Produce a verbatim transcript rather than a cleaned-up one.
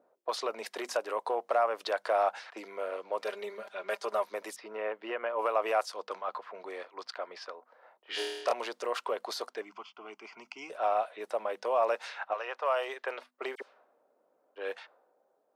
Posledných tridsať rokov práve vďaka tým moderným metodám v medicíne vieme oveľa viac o tom, ako funguje ľudská myseľ. Čiže tam už je trošku aj kúsok tej výpočtovej techniky a je tam aj to, ale, ale je to aj ten vplyv, že